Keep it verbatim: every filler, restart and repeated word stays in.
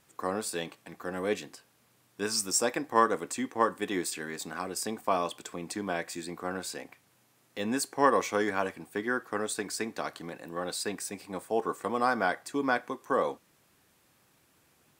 ChronoSync, and ChronoAgent. This is the second part of a two-part video series on how to sync files between two Macs using ChronoSync. In this part, I'll show you how to configure a ChronoSync sync document and run a sync syncing a folder from an iMac to a MacBook Pro.